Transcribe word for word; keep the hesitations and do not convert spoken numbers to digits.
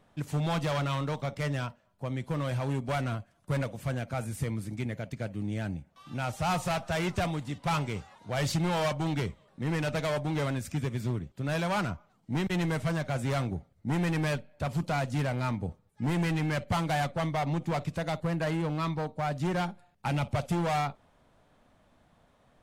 elfu moja wanaondoka Kenya kwa mikono ya huyu bwana kwenda kufanya kazi sehemu zingine katika duniani. Na sasa Taita mjipange. Waheshimiwa wabunge, mimi nataka wabunge wanisikize vizuri. Tunaelewana? Mimi nimefanya kazi yangu. Mimi nimetafuta ajira ng'ambo. Mimi nimepanga ya kwamba mtu akitaka kwenda hiyo ng'ambo kwa ajira anapatiwa